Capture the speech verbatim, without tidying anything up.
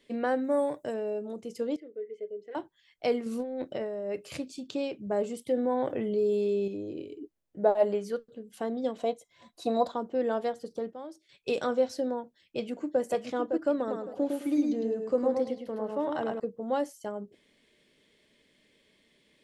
Les mamans, heu, Montessori, si on peut appeler ça comme ça, elles vont, heu, critiquer, bah, justement les bah, les autres familles, en fait, qui montrent un peu l'inverse de ce qu'elles pensent et inversement et du coup, bah, ça crée un peu comme un conflit de comment tu éduques ton enfant alors que pour moi, c'est un